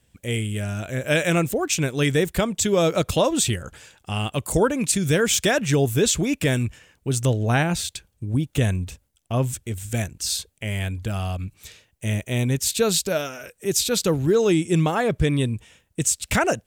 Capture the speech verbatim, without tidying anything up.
A uh, and unfortunately, they've come to a, a close here. Uh, according to their schedule, this weekend was the last weekend of events, and um, and, and it's just uh, it's just a really, in my opinion, it's kind of